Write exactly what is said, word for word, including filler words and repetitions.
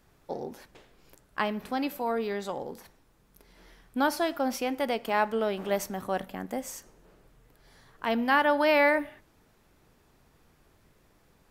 old. I'm twenty-four years old. No soy consciente de que hablo inglés mejor que antes. I'm not aware